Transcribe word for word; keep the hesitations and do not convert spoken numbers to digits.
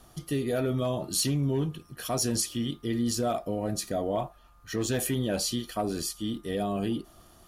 Il cite également Zygmunt Krasinski, Elisa Orenskaya, Joseph Ignacy Krasinski et Henry